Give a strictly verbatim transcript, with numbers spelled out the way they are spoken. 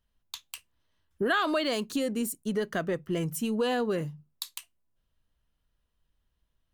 Ram wey dem kill dis Eid-el-Kabir plenty well well.